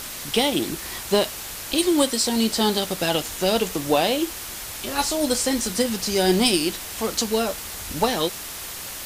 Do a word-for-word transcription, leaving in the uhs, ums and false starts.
game that, even with this only turned up about a third of the way, that's all the sensitivity I need for it to work well.